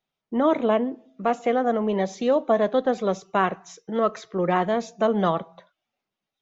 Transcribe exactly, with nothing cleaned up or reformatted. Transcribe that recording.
Nordland va ser la denominació per a totes les parts no explorades del nord.